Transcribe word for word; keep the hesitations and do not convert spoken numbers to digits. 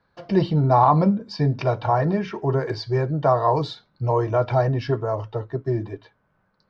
Wörtlichen Namen sind lateinisch oder es werden daraus neulateinische Wörter gebildet.